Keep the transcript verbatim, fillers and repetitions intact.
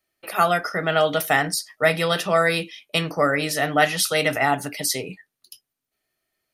collar criminal defense, regulatory inquiries, and legislative advocacy.